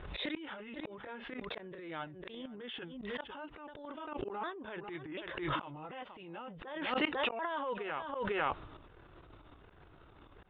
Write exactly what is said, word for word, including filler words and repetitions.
श्रीहरिकोटा से चंद्रयान तीन मिशन सफलतापूर्वक उड़ान भरते देख हमारा सीना गर्व से चौड़ा हो गया हो गया